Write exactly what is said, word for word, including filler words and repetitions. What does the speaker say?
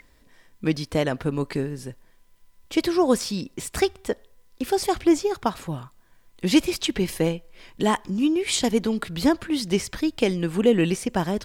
me dit-elle un peu moqueuse. « Tu es toujours aussi stricte. Il faut se faire plaisir parfois. » J'étais stupéfait. La nunuche avait donc bien plus d'esprit qu'elle ne voulait le laisser paraître